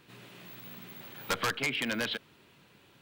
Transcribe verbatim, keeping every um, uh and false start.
The furcation in this